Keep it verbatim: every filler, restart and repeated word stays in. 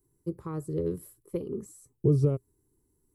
positive things. Was uh,